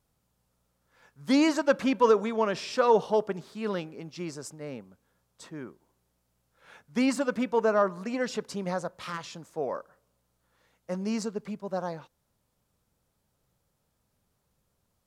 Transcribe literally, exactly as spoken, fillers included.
These are the people that we want to show hope and healing in Jesus' name to. These are the people that our leadership team has a passion for. And these are the people that I